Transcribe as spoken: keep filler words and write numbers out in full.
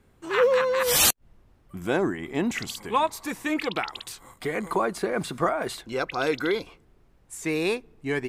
Very interesting. Lots to think about. Can't quite say I'm surprised. Yep, I agree. See? You're the